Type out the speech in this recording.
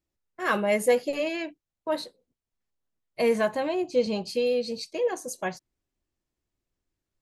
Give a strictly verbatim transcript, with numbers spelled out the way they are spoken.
Ah, mas é que, poxa, é exatamente, a gente, a gente tem nossas partes.